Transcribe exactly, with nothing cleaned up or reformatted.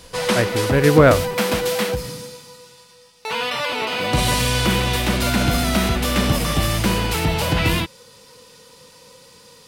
I do very well.